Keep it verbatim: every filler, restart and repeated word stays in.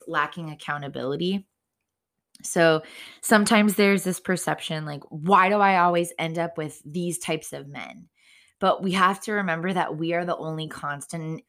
lacking accountability. So sometimes there's this perception like, why do I always end up with these types of men? But we have to remember that we are the only constant in